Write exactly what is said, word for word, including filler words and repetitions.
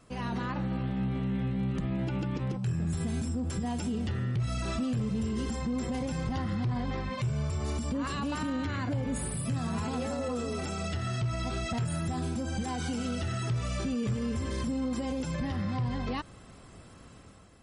Kamar. Sanggup lagi diriku bertahan untuk hidup bersamamu. Tak sanggup lagi diriku bertahan.